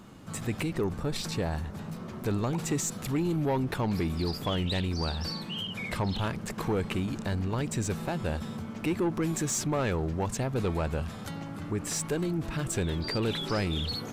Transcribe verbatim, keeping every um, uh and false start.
to the Giggle Pushchair, the lightest three in one combi you'll find anywhere. Compact, quirky and light as a feather, Giggle brings a smile whatever the weather. With stunning pattern and coloured frame,